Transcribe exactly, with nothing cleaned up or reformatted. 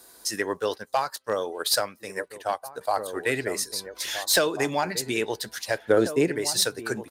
So they were built in FoxPro or something that could talk to the FoxPro databases. So they wanted to be able to protect those databases so they couldn't be